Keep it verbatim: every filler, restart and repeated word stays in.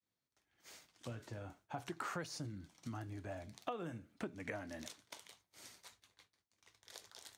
But uh, have to christen my new bag, other than putting the gun in it.